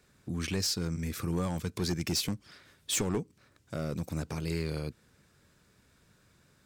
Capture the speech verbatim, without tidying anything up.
où je laisse mes followers en fait poser des questions sur l'eau. Euh, donc on a parlé euh,